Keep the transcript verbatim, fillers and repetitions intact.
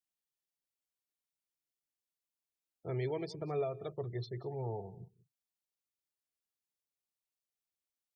A mí igual me sienta mal la otra porque soy como,